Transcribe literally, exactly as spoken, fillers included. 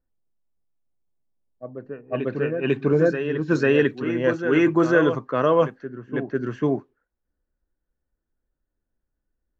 طب بت... طب بت... الكترونيات بتدرسوا الكترونيات زي ايه بتدرسوا زي ايه الكترونيات، وايه الكترونيات، الجزء اللي وايه في الجزء اللي في الكهرباء اللي الكهرباء اللي بتدرسوه؟ بتدرسوه؟